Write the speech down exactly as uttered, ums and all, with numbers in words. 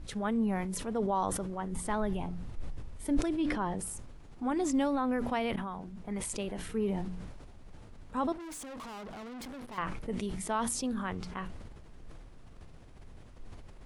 one yearns for the walls of one's cell again, simply because one is no longer quite at home in a state of freedom. Probably so called owing to the fact that the exhausting hunt after